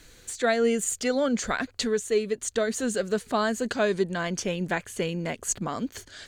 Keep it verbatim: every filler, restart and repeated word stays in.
Australia is still on track to receive its doses of the Pfizer COVID nineteen vaccine next month.